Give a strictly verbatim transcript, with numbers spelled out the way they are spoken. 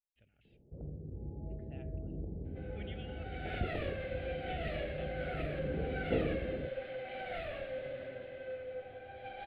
than us. Exactly. When you look